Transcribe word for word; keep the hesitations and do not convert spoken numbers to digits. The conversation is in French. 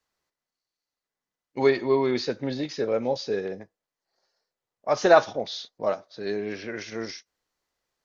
Oui, oui, oui, oui, cette musique, c'est vraiment, c'est, ah, c'est la France. Voilà. C'est, je, je,